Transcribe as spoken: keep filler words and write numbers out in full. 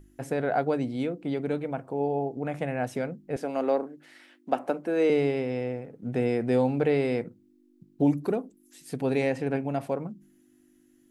hacer Agua di Gio, que yo creo que marcó una generación. Es un olor bastante de, de, de hombre pulcro, si se podría decir de alguna forma.